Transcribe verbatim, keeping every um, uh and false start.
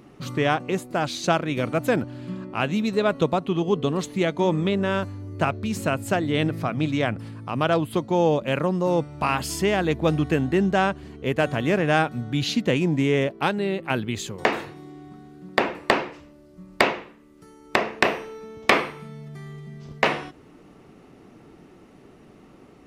ustea ez da sarri gertatzen. Adibide bat topatu dugu Donostiako Mena tapizatzaileen familian. Amara auzoko errondo pasealekuan duten denda eta tailerrera bisita egin die Ane Albizu.